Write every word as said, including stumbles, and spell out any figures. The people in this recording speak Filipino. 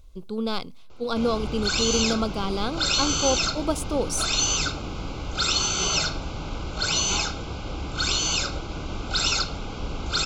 tuntunan kung ano ang itinuturing na magalang, angkop o bastos.